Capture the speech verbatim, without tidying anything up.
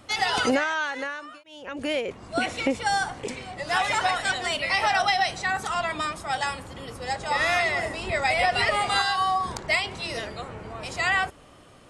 Nah, nah, I'm good. I'm good. Well, shoot, shoot. And now we show stuff later. Hey, hold on, wait, wait. Shout out to all our moms for allowing us to do this. Without y'all, yeah. we wouldn't be here right yeah, now. Thank you. And shout out.